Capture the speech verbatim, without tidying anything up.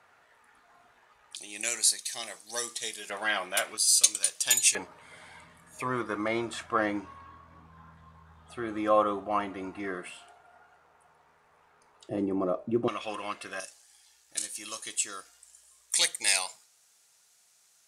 And you notice it kind of rotated around. That was some of that tension through the mainspring, through the auto winding gears. And you want to you want to hold on to that. And if you look at your click now,